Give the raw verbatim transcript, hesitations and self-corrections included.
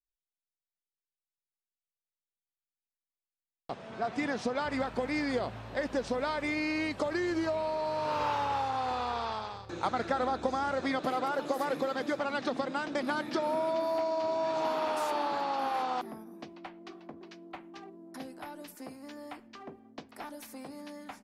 La tiene Solari, va Colidio. Este Solari, Colidio. A marcar va Comar, vino para Barco, Barco la metió para Nacho Fernández, Nacho.